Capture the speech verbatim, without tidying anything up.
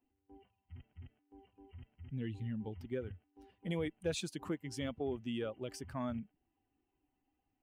And there you can hear them both together. Anyway, that's just a quick example of the uh, lexicon